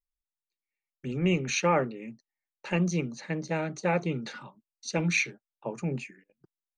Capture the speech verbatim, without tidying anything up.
明命十二年，潘靖参加嘉定场乡试，考中举人。